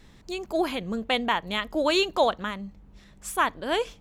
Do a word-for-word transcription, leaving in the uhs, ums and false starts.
ยิ่งกูเห็นมึงเป็นแบบเนี้ยกูก็ยิ่งโกรธมันสัตว์เอ้ย